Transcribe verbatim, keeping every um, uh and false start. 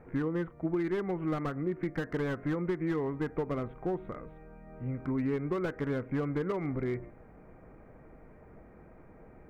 descubriremos la magnífica creación de Dios de todas las cosas, incluyendo la creación del hombre,